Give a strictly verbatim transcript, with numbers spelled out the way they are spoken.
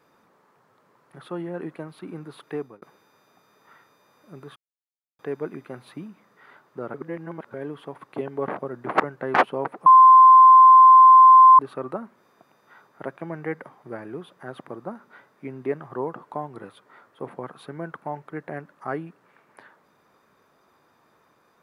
So here you can see in this table, in this table you can see the random values of camber for different types of. These are the recommended values as per the Indian Road Congress. So for cement, concrete and I